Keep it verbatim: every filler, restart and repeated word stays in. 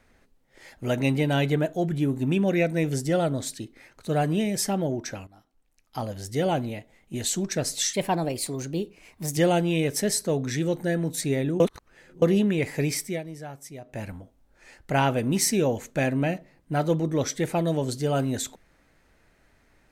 V legende nájdeme obdiv k mimoriadnej vzdelanosti, ktorá nie je samoučelná. Ale vzdelanie je súčasť Štefanovej služby, vzdelanie je cestou k životnému cieľu, ktorým je christianizácia Permu. Práve misiou v Perme nadobudlo Štefanovo vzdelanie skúsenosti.